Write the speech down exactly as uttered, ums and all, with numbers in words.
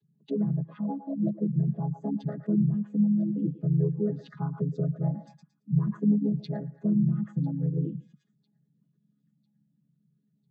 Do not allow all malignant thoughts enter for maximum relief from your worst coffins or threat. Maximum nature for maximum relief.